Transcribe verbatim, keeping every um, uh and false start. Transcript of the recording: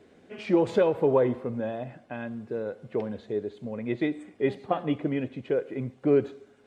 yourself away from there and uh, join us here this morning. Is it is Putney Community Church in good